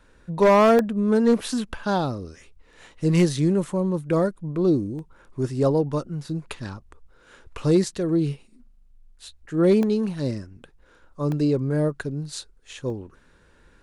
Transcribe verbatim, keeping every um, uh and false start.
guard municipale, in his uniform of dark blue with yellow buttons and cap, placed a restraining hand on the American's shoulder.